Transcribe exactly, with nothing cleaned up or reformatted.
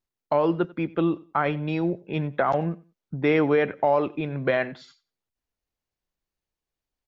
All the people I knew in town, they were all in bands.